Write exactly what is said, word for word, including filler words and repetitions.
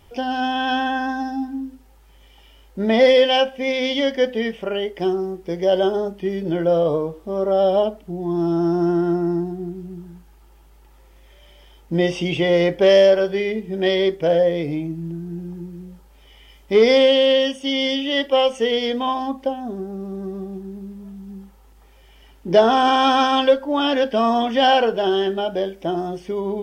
Mais la fille que tu fréquentes, galant, tu ne l'auras point. Mais si j'ai perdu mes peines, et si j'ai passé mon temps dans le coin de ton jardin, ma belle, t'en souviens.